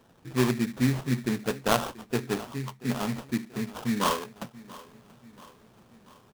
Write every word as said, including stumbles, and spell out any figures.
wurde dies mit dem Verdacht der Faschisten-Anstiftung zumal.